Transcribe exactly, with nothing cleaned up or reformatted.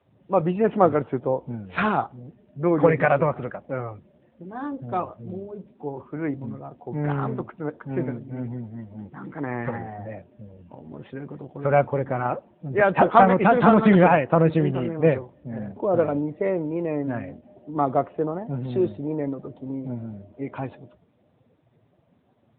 まあビジネスマンからすると、うん、さあどうこれからどうするか、うん、なんかもう一個古いものがこうガーンとくっついてるんですね。なんかね、そうですね、うん、面白いことこれ。それはこれからいや楽しみがはい楽しみにね。ここはだからにせんにねん、はい、まあ学生のね修士にねんの時に会社を